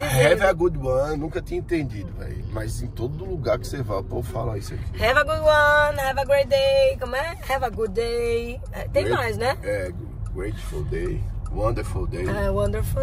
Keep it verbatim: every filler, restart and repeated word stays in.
Have a good one, nunca tinha entendido, velho. Mas em todo lugar que você vá, o povo fala isso aqui. Have a good one, have a great day. Como é? Have a good day. Tem great, mais, né? É, grateful day, wonderful day. É, wonderful.